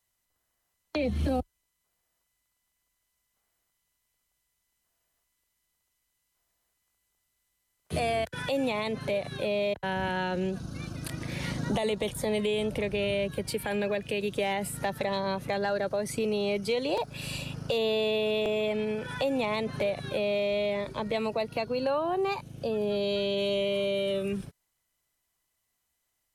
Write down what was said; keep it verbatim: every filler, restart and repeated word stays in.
Detto. E, e niente, e, uh, dalle persone dentro che, che ci fanno qualche richiesta fra, fra Laura Pausini e Geolier e, e niente, e abbiamo qualche aquilone e...